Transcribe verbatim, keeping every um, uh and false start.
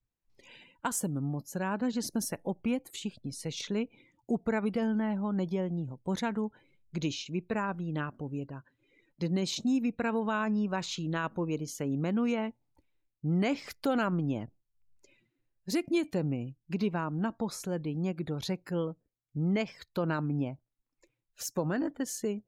A jsem moc ráda, že jsme se opět všichni sešli u pravidelného nedělního pořadu, když vypráví nápověda. Dnešní vypravování vaší nápovědy se jmenuje Nech to na mě. Řekněte mi, kdy vám naposledy někdo řekl Nech to na mě. Vzpomenete si?